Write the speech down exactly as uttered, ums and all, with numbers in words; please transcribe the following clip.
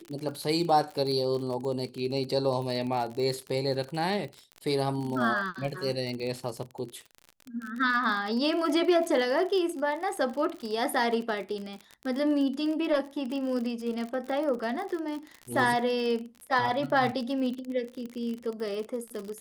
मतलब सही बात करी है उन लोगों ने कि नहीं चलो हमें हमारा देश पहले रखना है, फिर हम अ, लड़ते हाँ रहेंगे ऐसा सब कुछ। हाँ हाँ, ये मुझे भी अच्छा लगा कि इस बार ना सपोर्ट किया सारी पार्टी ने। मतलब मीटिंग भी रखी थी मोदी जी ने, पता ही होगा ना तुम्हें। मुझे सारे सारी हाँ पार्टी की मीटिंग रखी थी तो गए थे सब